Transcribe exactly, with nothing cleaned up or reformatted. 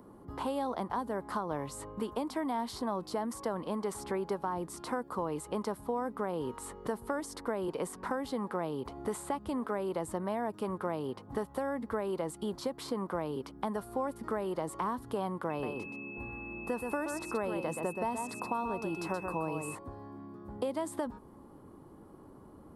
Pale and other colors. The international gemstone industry divides turquoise into four grades. The first grade is Persian grade, the second grade is American grade, the third grade is Egyptian grade, and the fourth grade is Afghan grade. The, the first, first grade, grade is the best quality turquoise. It is the